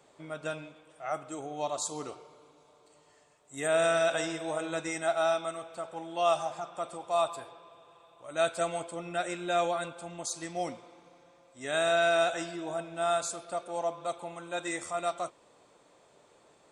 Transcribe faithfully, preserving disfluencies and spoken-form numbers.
محمدًا عبده ورسوله. يا أيها الذين آمنوا اتقوا الله حق تقاته ولا تموتن إلا وأنتم مسلمون. يا أيها الناس اتقوا ربكم الذي خلقكم